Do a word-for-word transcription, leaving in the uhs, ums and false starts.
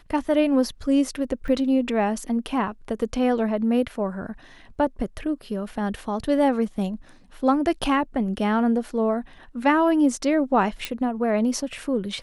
Catherine was pleased with the pretty new dress and cap that the tailor had made for her, but Petruchio found fault with everything, flung the cap and gown on the floor, vowing his dear wife should not wear any such foolish